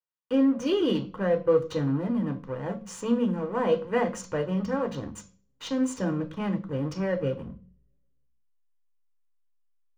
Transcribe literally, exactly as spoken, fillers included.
"Indeed!" cried both gentlemen in a breath, seeming alike vexed by the intelligence, Shenstone mechanically interrogating.